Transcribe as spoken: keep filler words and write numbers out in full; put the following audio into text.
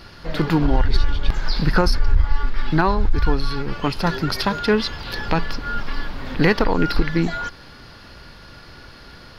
to do more research, because now it was uh, constructing structures, but later on it could be